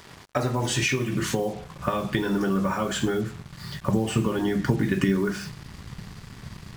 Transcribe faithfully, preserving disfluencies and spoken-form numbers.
As I've obviously showed you before, I've been in the middle of a house move. I've also got a new puppy to deal with.